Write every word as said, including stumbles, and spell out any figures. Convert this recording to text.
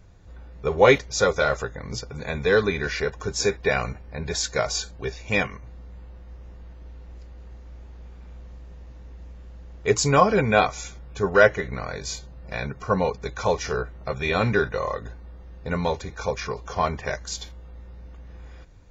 The white South Africans and their leadership could sit down and discuss with him. It's not enough to recognize and promote the culture of the underdog in a multicultural context.